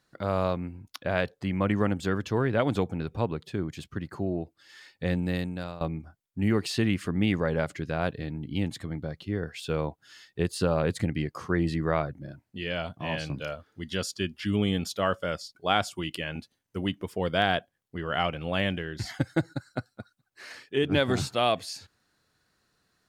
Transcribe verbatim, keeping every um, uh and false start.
um, at the Muddy Run Observatory. That one's open to the public too, which is pretty cool. And then um, New York City for me right after that, and Ian's coming back here, so it's uh, it's going to be a crazy ride, man. Yeah, awesome. And uh, we just did Julian Starfest last weekend. The week before that, we were out in Landers. It never stops.